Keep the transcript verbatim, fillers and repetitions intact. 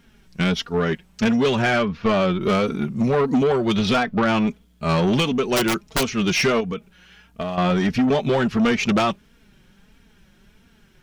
That's great. And we'll have uh, uh, more more with Zach Brown uh, a little bit later, closer to the show. But uh, if you want more information about